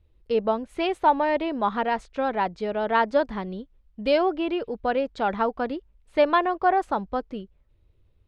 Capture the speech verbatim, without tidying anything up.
ଏବଂ ସେ ସମୟରେ ମହାରାଷ୍ଟ୍ର ରାଜ୍ୟର ରାଜଧାନୀ ଦେଓଗିରି ଉପରେ ଚଢ଼ାଉ କରି ସେମାନଙ୍କର ସମ୍ପତ୍ତି